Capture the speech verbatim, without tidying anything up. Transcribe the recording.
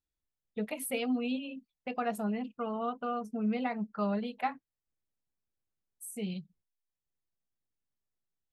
yo qué sé, muy de corazones rotos, muy melancólica. Sí,